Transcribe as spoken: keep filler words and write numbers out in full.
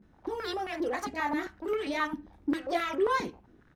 พรุ่งนี้มึงยังอยู่ราชการนะรู้หรือยังหยุดยาวด้วย